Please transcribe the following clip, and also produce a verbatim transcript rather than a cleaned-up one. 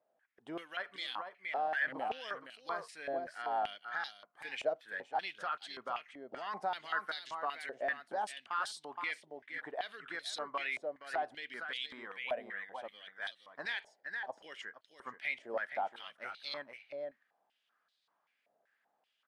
Do it right meow. Right meow. Uh, and before Wes and uh, Pat finish up today, I need to talk to you about long-time Hard Factor sponsor and best possible gift you could ever give somebody besides maybe a baby or a wedding ring or something like that. And that's a portrait from paint your life dot com. A hand, a hand.